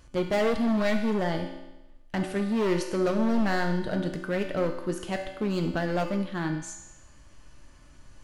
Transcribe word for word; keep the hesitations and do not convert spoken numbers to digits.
They buried him where he lay, and for years the lonely mound under the great oak was kept green by loving hands.